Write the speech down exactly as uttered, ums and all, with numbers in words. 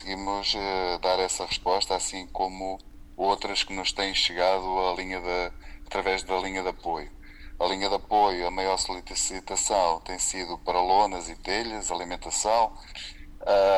conseguimos uh, dar essa resposta, assim como outras que nos têm chegado à linha de, através da linha de apoio. A linha de apoio, a maior solicitação tem sido para lonas e telhas, alimentação. Uh,